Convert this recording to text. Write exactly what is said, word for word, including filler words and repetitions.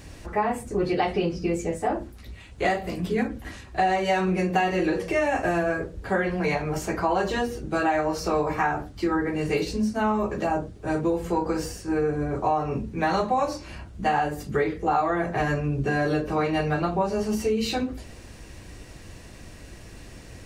Would you like to introduce yourself? Yeah, thank you. Uh, yeah, I'm Gentare Lutke. Uh, currently, I'm a psychologist, but I also have two organizations now that uh, both focus uh, on menopause. That's Brave Flower and the Lithuanian Menopause Association.